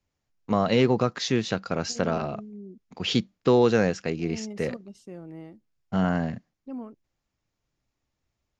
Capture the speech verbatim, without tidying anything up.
まあ、英語学習者からしうたら、ん。こう筆頭じゃないですか、イギリスっねえ、そて。うですよね。はい。でも、